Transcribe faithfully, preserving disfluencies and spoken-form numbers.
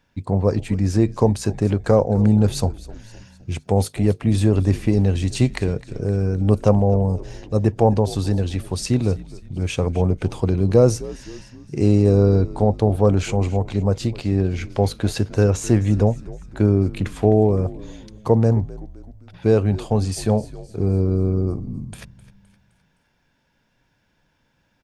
et qu'on va utiliser comme c'était le cas en mille neuf cents. Je pense qu'il y a plusieurs défis énergétiques, euh, notamment la dépendance aux énergies fossiles, le charbon, le pétrole et le gaz. Et euh, quand on voit le changement climatique, et je pense que c'est assez évident que, qu'il faut euh, quand même faire une transition euh,